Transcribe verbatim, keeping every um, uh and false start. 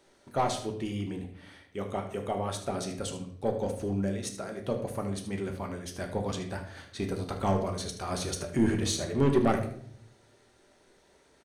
kasvutiimin, joka, joka vastaa siitä sun koko funnelista, eli top of funnelista, middle funnelista ja koko siitä, siitä tota kaupallisesta asiasta yhdessä. Eli myyntimarkkinointi